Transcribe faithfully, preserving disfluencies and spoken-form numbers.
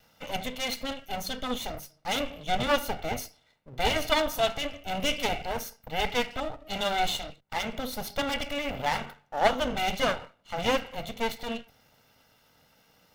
educational institutions and universities based on certain indicators related to innovation, and to systematically rank all the major higher educational